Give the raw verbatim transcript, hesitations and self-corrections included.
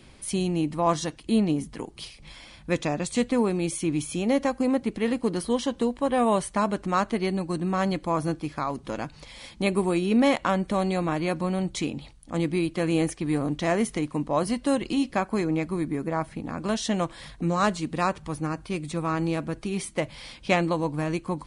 Sini, Dvořak i niz drugih. Večeras ćete u emisiji Visine tako imati priliku da slušate upravo Stabat Mater jednog od manje poznatih autora. Njegovo ime Antonio Maria Bononcini. On je bio italijanski violončelista i kompozitor i, kako je u njegovoj biografiji naglašeno, mlađi brat poznatijeg Giovannija Battiste, Handlovog velikog